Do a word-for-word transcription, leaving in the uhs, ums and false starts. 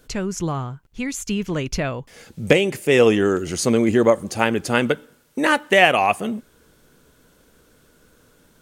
Toe's Law. Here's Steve Leto. Bank failures are something we hear about from time to time, but not that often.